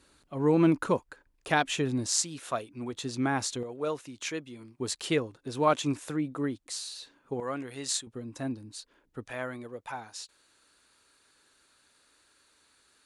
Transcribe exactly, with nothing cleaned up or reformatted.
A Roman cook, captured in a sea fight in which his master, a wealthy tribune, was killed, is watching three Greeks, who are under his superintendence, preparing a repast.